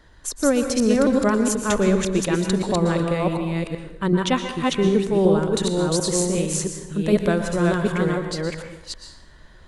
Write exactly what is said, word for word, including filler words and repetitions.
Spiriting little brats of twelve began to quarrel again, and Jackie threw the ball out towards the sea, and they both ran after it.